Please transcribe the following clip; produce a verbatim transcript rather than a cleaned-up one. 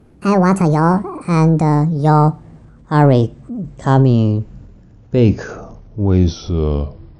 And what are you and uh, you are coming back with uh,